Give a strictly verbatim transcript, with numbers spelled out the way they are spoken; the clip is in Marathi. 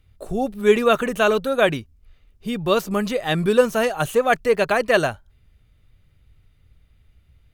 खूप वेडीवाकडी चालवतोय गाडी. ही बस म्हणजे ॲम्ब्युलन्स आहे असे वाटतेय का काय त्याला?